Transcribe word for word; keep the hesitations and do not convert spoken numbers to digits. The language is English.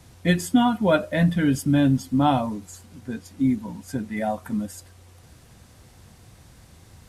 "It's not what enters men's mouths that's evil," said the alchemist.